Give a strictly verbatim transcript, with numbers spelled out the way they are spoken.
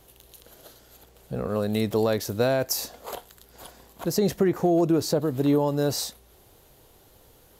I don't really need the legs of that. This thing's pretty cool. We'll do a separate video on this.